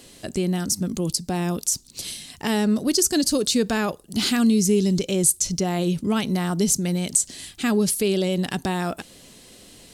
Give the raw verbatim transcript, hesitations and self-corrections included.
the announcement brought about. Um, we're just going to talk to you about how New Zealand is today, right now, this minute, how we're feeling about